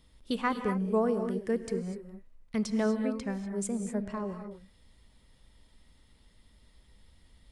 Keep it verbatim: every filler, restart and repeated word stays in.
He had been royally good to her, and no return was in her power.